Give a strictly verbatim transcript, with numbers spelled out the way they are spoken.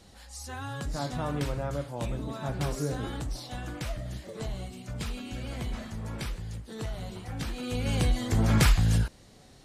ค่าเช่านี่วันหน้าไม่พอมันมีค่าเช่าเพื่อนอีก